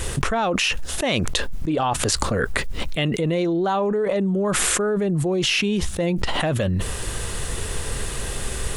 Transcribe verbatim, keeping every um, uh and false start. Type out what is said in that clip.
Crouch thanked the office clerk, and in a louder and more fervent voice she thanked heaven.